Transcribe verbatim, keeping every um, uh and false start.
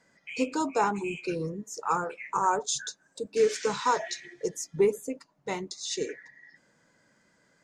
Thicker bamboo canes are arched to give the hut its basic pent shape.